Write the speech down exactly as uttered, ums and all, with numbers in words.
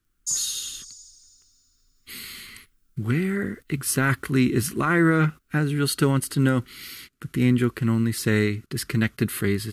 Where exactly is Lyra? Asriel still wants to know, but the angel can only say disconnected phrases.